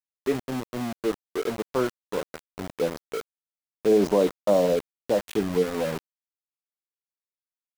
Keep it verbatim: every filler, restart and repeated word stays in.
in, in, in, the, in the first book, in Genesis, there's like a like, section where like